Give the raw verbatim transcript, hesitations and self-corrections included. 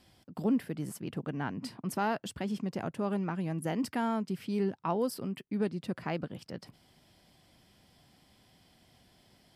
Grund für dieses Veto genannt. Und zwar spreche ich mit der Autorin Marion Sendker, die viel aus und über die Türkei berichtet.